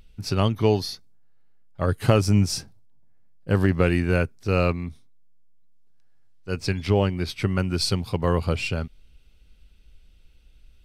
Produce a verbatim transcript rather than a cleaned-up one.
and uncles, our cousins, everybody that um, that's enjoying this tremendous Simcha, Baruch Hashem.